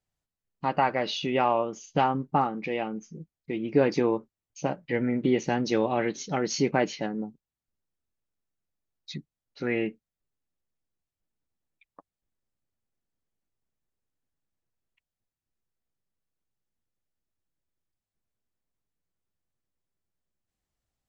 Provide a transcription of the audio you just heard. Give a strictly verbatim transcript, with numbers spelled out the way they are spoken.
它大概需要三磅这样子，就一个就三人民币三九二十七二十七块钱呢。就所以